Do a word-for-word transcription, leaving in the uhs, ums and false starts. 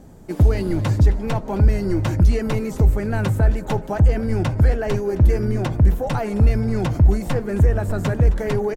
kwenyu check ngapa menu ndiye minister of finance alikopa M U vela iwe game you before I name you kuisebenzela sazaleka iwe